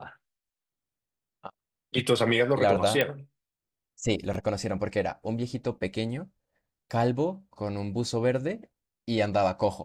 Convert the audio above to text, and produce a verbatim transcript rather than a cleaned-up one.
Ah, Y tus amigas lo la verdad, reconocieron. sí, lo reconocieron porque era un viejito pequeño, calvo, con un buzo verde y andaba cojo.